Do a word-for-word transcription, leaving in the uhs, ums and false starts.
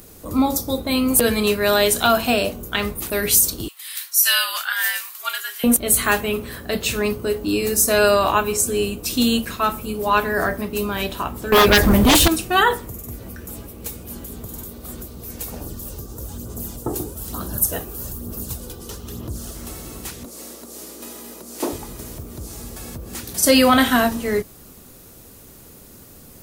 multiple things, and then you realize, oh hey, I'm thirsty. So um, one of the things is having a drink with you. So obviously tea, coffee, water are going to be my top three recommendations for that. Oh, that's good. So you want to have your